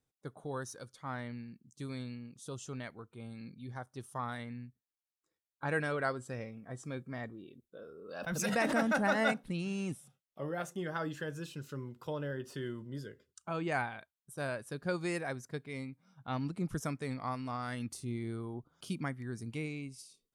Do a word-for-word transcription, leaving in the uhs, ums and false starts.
the course of time doing social networking, you have to find, I don't know what I was saying. I smoke mad weed. So I'm put me back on track, please. Oh, we're asking you how you transitioned from culinary to music. Oh, yeah. So, so COVID, I was cooking. I'm um, looking for something online to keep my viewers engaged,